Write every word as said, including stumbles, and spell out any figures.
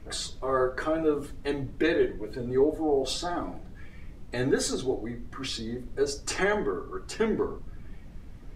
are kind of embedded within the overall sound. And this is what we perceive as timbre or timbre.